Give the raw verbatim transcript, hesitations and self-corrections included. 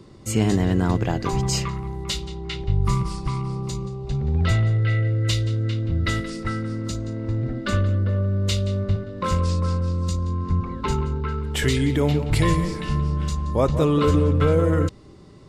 je Nevena Obradović. Tree don't care what the little bird